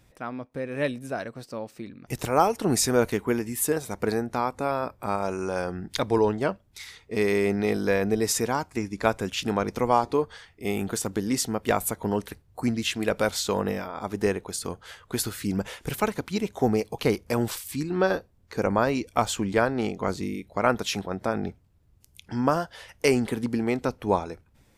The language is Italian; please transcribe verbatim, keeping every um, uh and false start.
trama per realizzare questo film. E tra l'altro mi sembra che quell'edizione è stata presentata al, a Bologna e nel, nelle serate dedicate al cinema ritrovato, e in questa bellissima piazza con oltre quindicimila persone a, a vedere questo, questo film, per fare capire come, ok, è un film che oramai ha sugli anni quasi quaranta cinquanta anni, ma è incredibilmente attuale.